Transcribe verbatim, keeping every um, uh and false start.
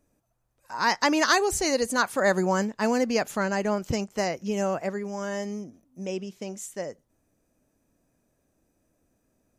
I, I mean, I will say that it's not for everyone. I want to be upfront. I don't think that, you know, everyone maybe thinks that